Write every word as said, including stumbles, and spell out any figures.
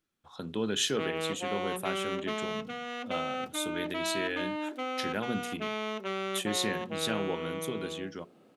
很多的设备其实都会发生这种呃所谓的一些质量问题、缺陷。你像我们做的其实主要